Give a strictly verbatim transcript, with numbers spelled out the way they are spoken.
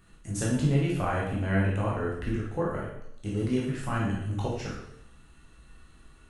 In seventeen eighty-five he married a daughter of Peter Kortright, a lady of refinement and culture.